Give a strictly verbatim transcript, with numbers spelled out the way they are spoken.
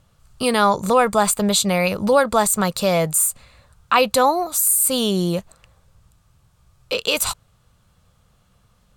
you know, Lord bless the missionary, Lord bless my kids, I don't see, it's